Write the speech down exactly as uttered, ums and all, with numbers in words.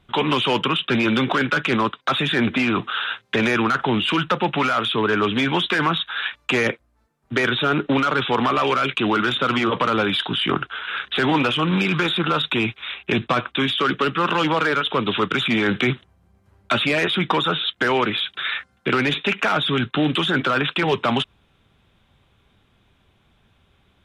con nosotros, teniendo en cuenta que no hace sentido tener una consulta popular sobre los mismos temas que versan una reforma laboral que vuelve a estar viva para la discusión. Segunda, son mil veces las que el pacto histórico, por ejemplo, Roy Barreras cuando fue presidente hacía eso y cosas peores, pero en este caso el punto central es que votamos